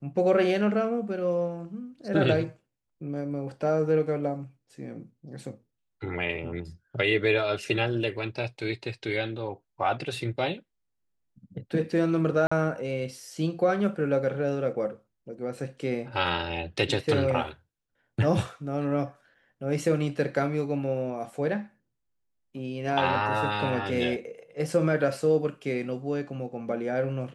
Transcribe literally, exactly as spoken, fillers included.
Un poco relleno el ramo, pero mm, era light. Me, me gustaba de lo que hablábamos. Sí, eso. Me- Oye, pero al final de cuentas estuviste estudiando cuatro o cinco años. Estoy estudiando en verdad eh, cinco años, pero la carrera dura cuatro. Lo que pasa es que Ah, te echaste un hice. rol. No, no, no, no. No hice un intercambio como afuera. Y nada, y entonces como Ah, ya. que eso me atrasó porque no pude como convalidar unos